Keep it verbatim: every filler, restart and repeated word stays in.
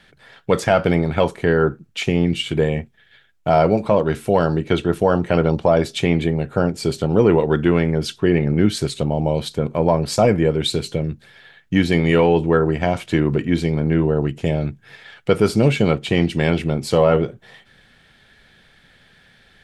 what's happening in healthcare change today. Uh, I won't call it reform because reform kind of implies changing the current system. Really what we're doing is creating a new system almost alongside the other system, using the old where we have to, but using the new where we can. But this notion of change management, so I